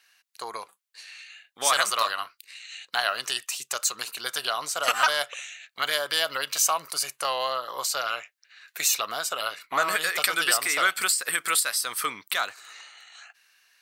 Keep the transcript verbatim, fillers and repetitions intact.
då och då. Vad senaste dagarna. Nej, jag har inte hittat så mycket, lite grann sådär. Men, det, men det, det är ändå intressant att sitta och, och så här, pyssla med sådär. Man men hur, kan du beskriva hur, proce- hur processen funkar?